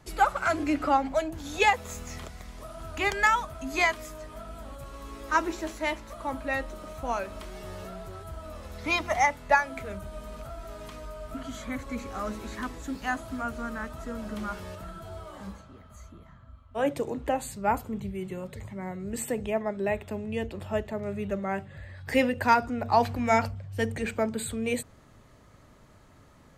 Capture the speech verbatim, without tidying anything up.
Ist doch angekommen und jetzt, genau jetzt, habe ich das Heft komplett voll. Rewe-App, danke. Wirklich heftig aus. Ich habe zum ersten Mal so eine Aktion gemacht. Und jetzt hier. Leute, und das war's mit dem Video. Der Kanal Mister German liked, abonniert und heute haben wir wieder mal Rewe-Karten aufgemacht. Seid gespannt, bis zum nächsten Mal.